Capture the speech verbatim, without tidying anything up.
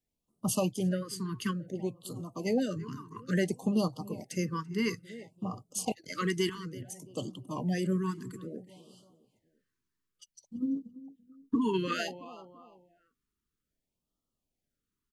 まあ、最近のそのキャンプグッズの中では、まあ、あれで米を炊くが定番で、まあ、さらにあれでラーメン作ったりとか、まあいろいろあるんだけど、今日は